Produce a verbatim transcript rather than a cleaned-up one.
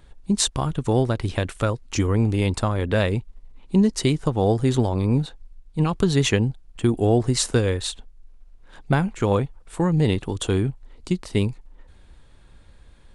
in spite of all that he had felt during the entire day, in the teeth of all his longings, in opposition to all his thirst. Mountjoy, for a minute or two, did think